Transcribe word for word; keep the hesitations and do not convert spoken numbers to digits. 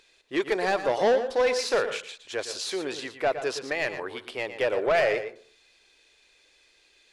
You can have the whole place searched just as soon as you've got this man where he can't get away.